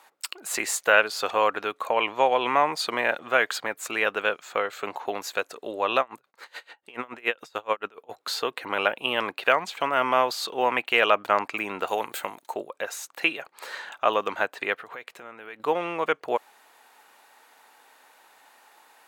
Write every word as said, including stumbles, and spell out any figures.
Sist där så hörde du Carl Wahlman som är verksamhetsledare för Funktionsvett Åland. Innan det så hörde du också Camilla Enkrans från Emmaus och Mikaela Brandt Lindholm från K S T. Alla de här tre projekten är nu igång och vi på